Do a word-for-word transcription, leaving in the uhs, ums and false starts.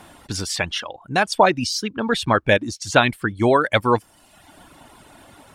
is essential. And that's why the Sleep Number Smart Bed is designed for your ever